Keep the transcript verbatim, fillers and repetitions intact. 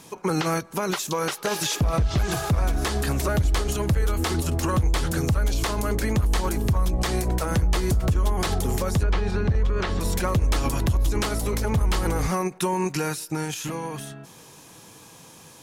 Tut mir leid, weil ich weiß, dass ich war, wenn du weißt. Kann sein, ich bin schon wieder viel zu drunk. Kann sein, ich war mein Beamer vor die Wand, wie ein Idiot. Du weißt ja, diese Liebe ist riskant, aber trotzdem weißt du immer meine Hand und lässt nicht los.